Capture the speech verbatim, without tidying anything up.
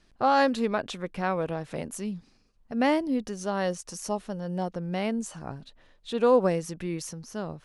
I'm too much of a coward, I fancy. A man who desires to soften another man's heart should always abuse himself.